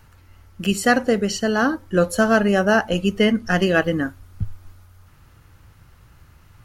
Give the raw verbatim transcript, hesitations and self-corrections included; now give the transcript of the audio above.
Gizarte bezala lotsagarria da egiten ari garena.